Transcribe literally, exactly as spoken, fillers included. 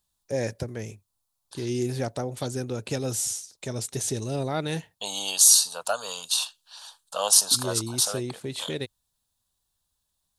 É, também. Que aí eles já estavam fazendo aquelas, aquelas tecelã lá, né? Isso, exatamente. Então, assim, os E caras aí isso começaram aí foi a... diferente.